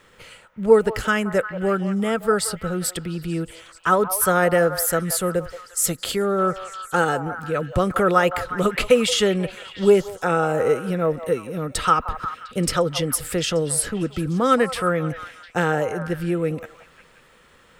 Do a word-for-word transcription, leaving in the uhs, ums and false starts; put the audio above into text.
were the kind that were never supposed to be viewed outside of some sort of secure, um, you know, bunker-like location with, uh, you know, uh, you know, top intelligence officials who would be monitoring uh, the viewing.